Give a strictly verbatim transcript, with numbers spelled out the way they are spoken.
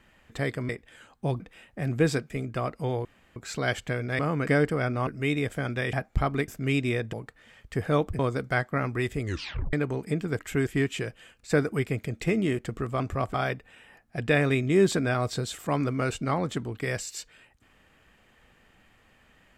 Take a minute and visit ping dot org slash donate. Moment, go to our non-media foundation at public media dot org to help ensure that Background Briefing is sustainable into the true future so that we can continue to provide a daily news analysis from the most knowledgeable guests